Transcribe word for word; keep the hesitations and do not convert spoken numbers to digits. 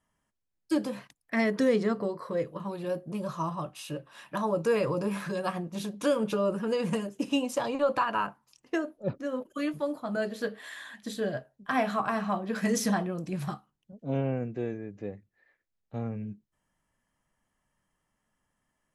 对对，哎，对，叫锅盔，然后我觉得那个好好吃。然后我对我对河南就是郑州他们那边的印象又大大又又疯疯狂的，就是就是爱好爱好，就很喜欢这种地方。嗯，对对对，嗯。